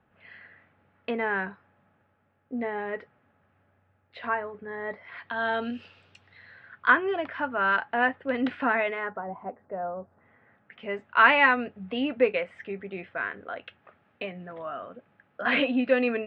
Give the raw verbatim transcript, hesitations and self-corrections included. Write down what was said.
inner nerd, child nerd, um, I'm going to cover Earth, Wind, Fire and Air by the Hex Girls, because I am the biggest Scooby-Doo fan, like, in the world. Like, you don't even